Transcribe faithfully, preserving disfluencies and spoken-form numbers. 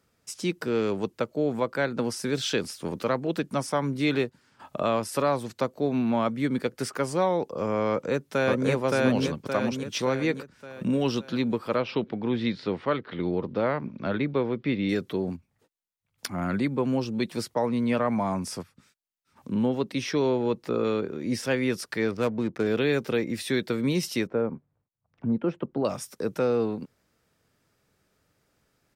достиг вот такого вокального совершенства. Вот работать на самом деле сразу в таком объеме, как ты сказал, это невозможно, это, потому это, что это, человек это, может это... либо хорошо погрузиться в фольклор, да, либо в оперетту, либо, может быть, в исполнении романсов. Но вот еще вот и советское забытое ретро, и все это вместе, это не то что пласт, это...